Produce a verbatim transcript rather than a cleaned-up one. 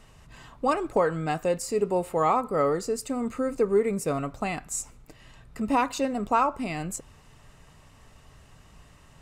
One important method suitable for all growers is to improve the rooting zone of plants. Compaction in plow pans